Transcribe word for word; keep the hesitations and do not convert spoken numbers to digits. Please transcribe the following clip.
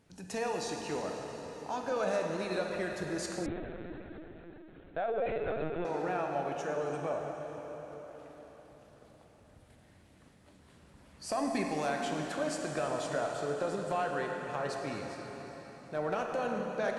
But the tail is secure. I'll go ahead and lead it up here to this cleat. That way it doesn't blow around while we trailer the boat. Some people actually twist the gunnel strap so it doesn't vibrate at high speeds. Now we're not done back